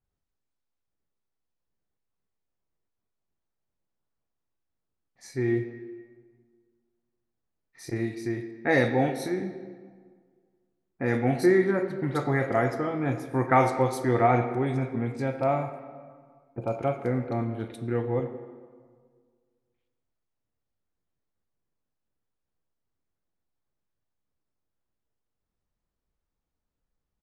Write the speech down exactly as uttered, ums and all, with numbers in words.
Sei, sei, sei. É, é bom que você, é bom que você já começar a correr atrás para, né, se for caso possa piorar depois, né, pelo menos você já tá, já tá tratando, então, já descobriu agora.